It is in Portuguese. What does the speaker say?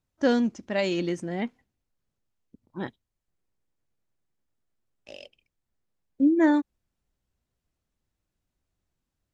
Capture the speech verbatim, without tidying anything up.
Tanto para eles, né? Não.